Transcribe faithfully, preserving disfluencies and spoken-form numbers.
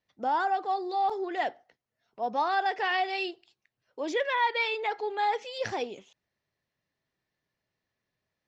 بارك الله لك وبارك عليك وجمع بينكما في خير.